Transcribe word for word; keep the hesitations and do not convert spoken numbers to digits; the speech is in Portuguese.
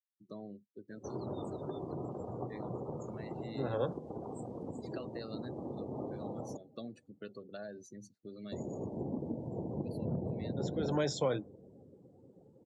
Então eu tento pegar um pouco mais de, uhum. de cautela, né? Quando eu vou pegar uma ação. Então, tipo, Petrobras, assim, essas coisas mais... O pessoal recomenda. As coisas mais sólidas.